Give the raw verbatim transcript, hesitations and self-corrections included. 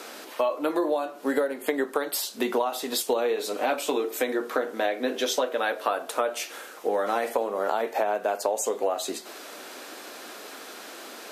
Uh, number one, regarding fingerprints, the glossy display is an absolute fingerprint magnet, just like an iPod Touch or an iPhone or an iPad. That's also glossy.